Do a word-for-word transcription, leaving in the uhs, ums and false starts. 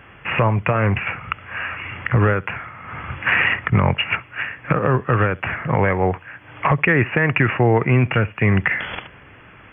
sometimes red knobs, uh, red level. Okay, thank you for interesting